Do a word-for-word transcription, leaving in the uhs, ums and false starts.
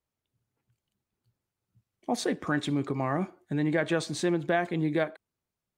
I'll say Prince Amukamara. And then you got Justin Simmons back, and you got